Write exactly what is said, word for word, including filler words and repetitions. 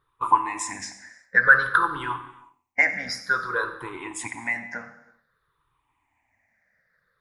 japoneses. El manicomio he visto durante el segmento